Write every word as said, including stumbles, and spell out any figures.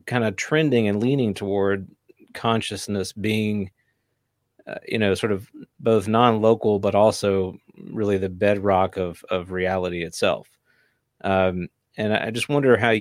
kind of trending and leaning toward consciousness being, uh, you know, sort of both non-local, but also really the bedrock of, of reality itself. Um, and I just wonder how